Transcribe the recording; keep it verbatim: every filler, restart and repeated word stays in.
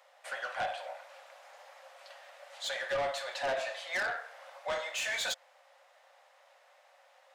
for your pendulum. So you're going to attach it here. When you choose a